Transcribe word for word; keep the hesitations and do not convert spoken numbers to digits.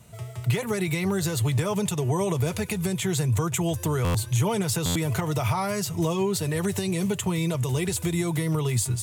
Get ready, gamers, as we delve into the world of epic adventures and virtual thrills. Join us as we uncover the highs, lows, and everything in between of the latest video game releases.